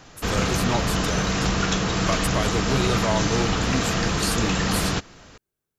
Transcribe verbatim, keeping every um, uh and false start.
Third is not dead, but by the will of our Lord usually sleeps.